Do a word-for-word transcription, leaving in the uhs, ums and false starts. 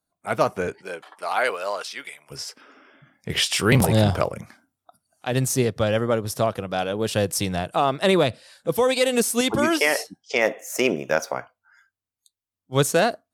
I thought that the, the Iowa L S U game was extremely yeah. compelling. I didn't see it, but everybody was talking about it. I wish I had seen that. Um. Anyway, before we get into sleepers, well, you can't, you can't see me. That's why. What's that?